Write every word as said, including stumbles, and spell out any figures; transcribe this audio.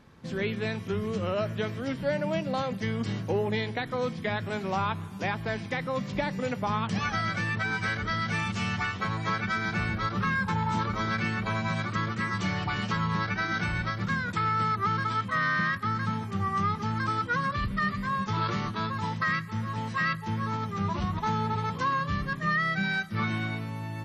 Raisin flew up, jumped the rooster, and it went along too. Old hen cackled, cackling a lot. Last time she cackled, cackling a pot.